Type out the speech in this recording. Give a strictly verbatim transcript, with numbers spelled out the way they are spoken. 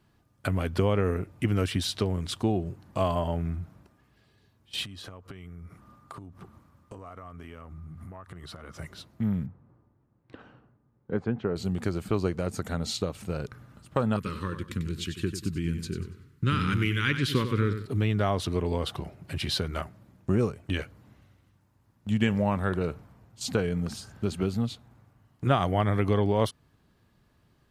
And my daughter, even though she's still in school, um, she's helping Coop a lot on the um, marketing side of things. Mm. It's interesting because it feels like that's the kind of stuff that it's probably not that hard to convince your kids to be into. No, I mean, I just offered her a million dollars to go to law school, and she said no. Really? Yeah. You didn't want her to stay in this, this business? No, I wanted her to go to law school.